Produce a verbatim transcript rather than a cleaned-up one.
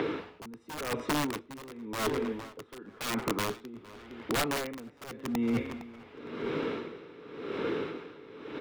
when the C L C was dealing with a certain controversy, one layman said to me,